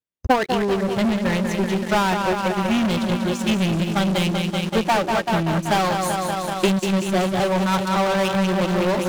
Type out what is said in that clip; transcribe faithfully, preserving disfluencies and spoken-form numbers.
Poor illegal immigrants who defraud or take advantage of receiving funding without working themselves. Ainsley said, "I will not tolerate any rules